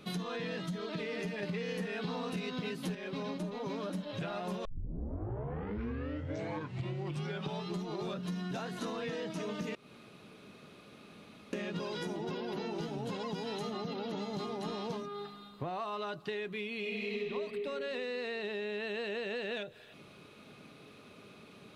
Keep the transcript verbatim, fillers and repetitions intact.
Svoje ću grijehe moliti se Bogu, da ne mogu, da svoje ću grijehe Bogu. Hvala tebi, doktore,